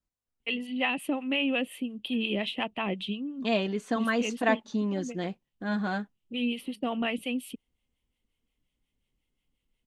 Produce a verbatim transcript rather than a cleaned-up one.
Eles já são meio assim que achatadinhos, É, eles são diz que mais eles têm fraquinhos, né? Aham. e isso, estão mais sensíveis.